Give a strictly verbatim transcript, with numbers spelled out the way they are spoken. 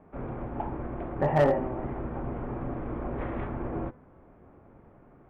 The head anyway.